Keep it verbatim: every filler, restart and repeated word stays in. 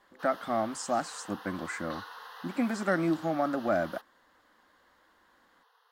dot com slash slipbengal show. You can visit our new home on the web